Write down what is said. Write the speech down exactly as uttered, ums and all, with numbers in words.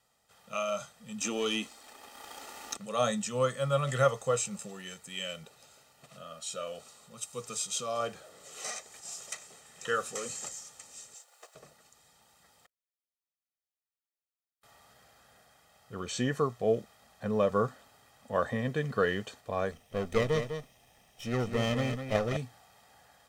uh, enjoy what I enjoy, and then I'm going to have a question for you at the end. Uh, so let's put this aside carefully. The receiver bolt and lever are hand engraved by Odetta Giovanni Elli